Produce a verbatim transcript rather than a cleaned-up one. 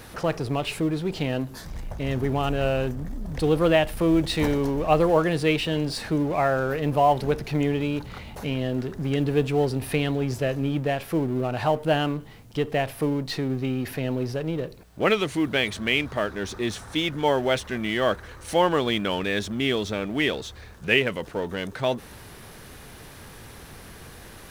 collect as much food as we can, and we want to deliver that food to other organizations who are involved with the community and the individuals and families that need that food. We want to help them get that food to the families that need it. One of the food bank's main partners is Feed More Western New York, formerly known as Meals on Wheels. They have a program called